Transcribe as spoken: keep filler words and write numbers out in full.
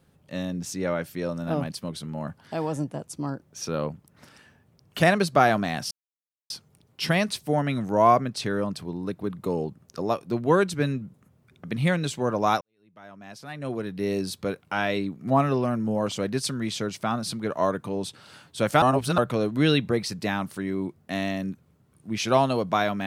and see how I feel, and then oh. I might smoke some more. I wasn't that smart. So, cannabis biomass. Transforming raw material into a liquid gold. The, lo- the word's been, I've been hearing this word a lot lately, biomass, and I know what it is, but I wanted to learn more, so I did some research, found some good articles. So I found an article that really breaks it down for you, and we should all know what biomass